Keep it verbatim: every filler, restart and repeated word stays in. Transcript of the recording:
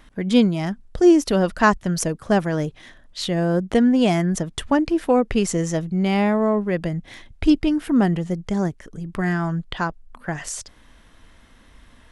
Virginia, pleased to have caught them so cleverly, showed them the ends of twenty-four pieces of narrow ribbon peeping from under the delicately brown top crust.